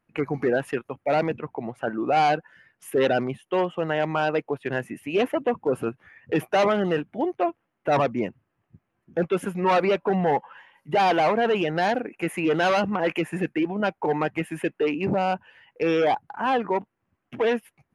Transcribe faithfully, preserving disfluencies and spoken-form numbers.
que cumpliera ciertos parámetros como saludar, ser amistoso en la llamada y cuestiones así. Si esas dos cosas estaban en el punto, estaba bien. Entonces no había como, ya a la hora de llenar, que si llenabas mal, que si se te iba una coma, que si se te iba eh, algo, pues